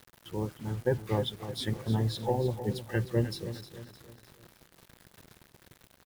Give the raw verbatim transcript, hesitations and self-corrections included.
So if my web browser could synchronize all of its preferences,